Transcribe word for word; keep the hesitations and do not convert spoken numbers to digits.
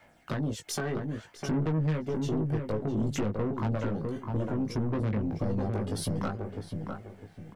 만 이십사 일 중동해역에 진입했다고 이지역을 관할하는 미군 중부사령부가 밝혔습니다.